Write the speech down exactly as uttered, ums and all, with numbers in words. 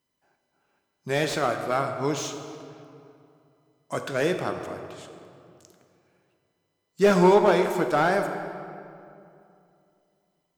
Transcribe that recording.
Nazaret var hos og dræbe ham faktisk. Jeg håber ikke for dig,